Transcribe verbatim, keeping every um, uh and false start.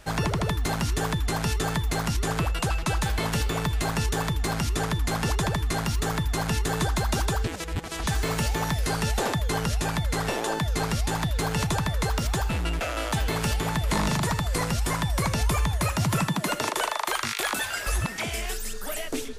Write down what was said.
Whatever you